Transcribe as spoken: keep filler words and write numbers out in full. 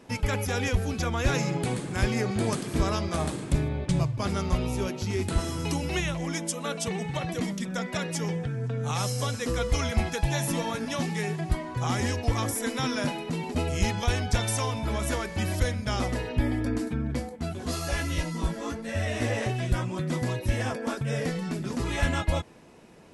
Ikati aliyevunja mayai na aliyemua kifaranga. Papa nanga mzee wa G A. Tumia ulicho nacho upate ukitakacho. Afande Kaduli mtetezi wa wanyonge. Ayubu Arsenal. Ibrahim Jackson wazee wa Defender. Kila moto potea kwake.